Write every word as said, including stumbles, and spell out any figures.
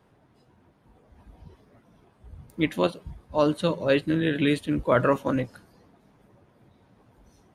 It was also originally released in quadraphonic.